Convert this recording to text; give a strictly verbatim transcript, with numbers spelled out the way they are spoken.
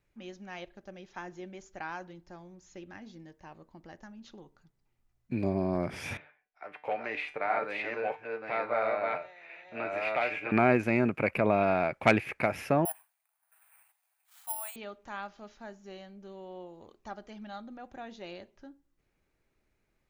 Mesmo na época eu também fazia mestrado, então você imagina, eu tava completamente louca. Nossa. Com mestrado ainda, tava nos estágios finais ainda para aquela qualificação? Foi, eu tava fazendo, tava terminando o meu projeto